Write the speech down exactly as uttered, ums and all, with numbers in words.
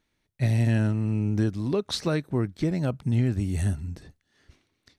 And it looks like we're getting up near the end.